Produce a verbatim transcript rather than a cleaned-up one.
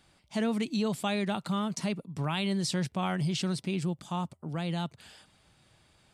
Head over to E O Fire dot com, type Brian in the search bar, and his show notes page will pop right up.